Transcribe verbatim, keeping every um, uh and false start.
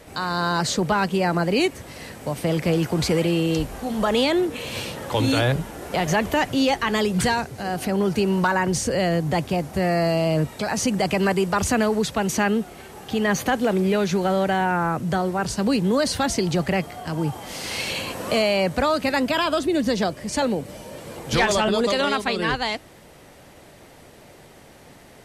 a sopar aquí a Madrid, o a fer el que ell consideri convenient. Compte, I... eh? Exacte, i analitzar, eh, fer un últim balanç eh, d'aquest eh, clàssic, d'aquest Madrid-Barça. Aneu-vos pensant quina ha estat la millor jugadora del Barça avui. No és fàcil, jo crec, avui. Eh, però queda encara dos minuts de joc. Salmo. I al Salmo li queda una feinada, eh?